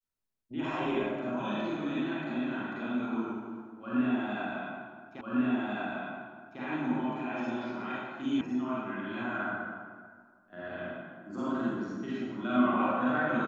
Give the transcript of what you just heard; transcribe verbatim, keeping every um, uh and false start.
دي حقيقة. طب بقول لك ايه، بما اننا اتكلمنا عن الكلام ده كله، وانا وانا في عندي موضوع كده عايز اناقشه معاك فيه، عايزين نقعد نعمل لها، آه نظبط البرزنتيشن كلها مع بعض. ايه رأيك لو